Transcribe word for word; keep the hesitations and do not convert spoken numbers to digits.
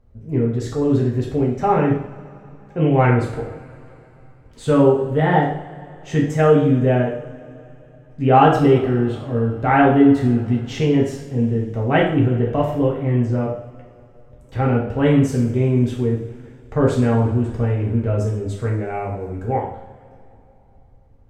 you know, disclose it at this point in time, and the line was pulled. So that should tell you that the odds makers are dialed into the chance and the, the likelihood that Buffalo ends up kind of playing some games with personnel and who's playing and who doesn't and string that out all week long.